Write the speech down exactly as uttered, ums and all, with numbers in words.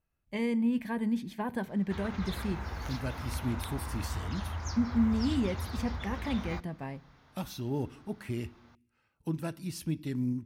Äh, nee, gerade nicht. Ich warte auf eine bedeutende Fee. Und was ist mit fünfzig Cent? N- nee, jetzt. Ich habe gar kein Geld dabei. Ach so, okay. Und was ist mit dem